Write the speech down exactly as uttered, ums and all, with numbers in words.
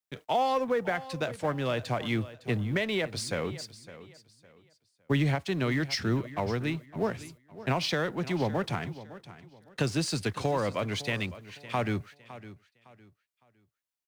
all the way back to that formula I taught you in many episodes, where you have to know your true hourly worth. And I'll share it with you one more time, because this is the core of understanding how to